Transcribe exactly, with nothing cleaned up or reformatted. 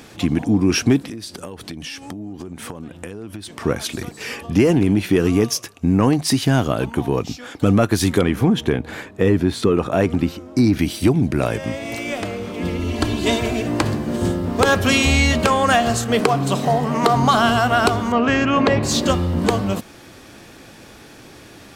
Die mit Udo Schmidt ist auf den Spuren von Elvis Presley. Der nämlich wäre jetzt neunzig Jahre alt geworden. Man mag es sich gar nicht vorstellen. Elvis soll doch eigentlich ewig jung bleiben. Well, please don't ask me what's on my mind. I'm a little mixed up.